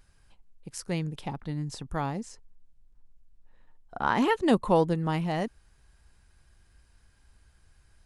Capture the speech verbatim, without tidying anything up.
exclaimed the captain in surprise. "I have no cold in my head."